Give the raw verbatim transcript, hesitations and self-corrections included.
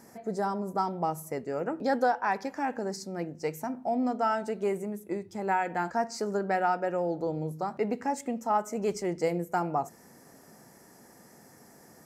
yapacağımızdan bahsediyorum. Ya da erkek arkadaşımla gideceksem onunla daha önce gezdiğimiz ülkelerden, kaç yıldır beraber olduğumuzdan ve birkaç gün tatil geçireceğimizden bahsediyorum.